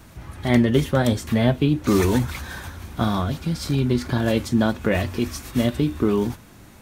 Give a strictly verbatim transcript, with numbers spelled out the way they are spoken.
And this one is navy blue. Uh, you can see this color, it's not black, it's navy blue.